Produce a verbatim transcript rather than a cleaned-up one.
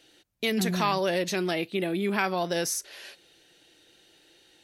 into mm-hmm. college, and like, you know, you have all this